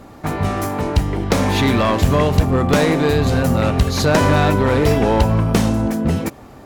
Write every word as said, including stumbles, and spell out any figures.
She lost both of her babies in the Second Great War.